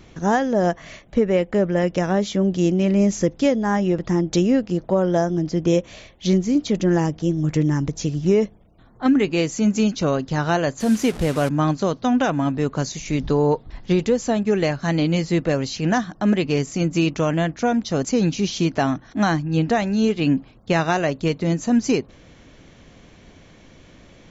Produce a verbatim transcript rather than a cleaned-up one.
了配备个了加兄弟年龄十几那有谈只有给过了我觉得人生确诊了给我这南不几个月 아메리게 신진초 갸갈라 참시 페버 망조 동다 망베 가수슈도 리드 산귤레 하네네 즈베르시나 아메리게 신지 도널드 트럼프 초 친주시당 nga ninda niring 갸갈라 게된 참시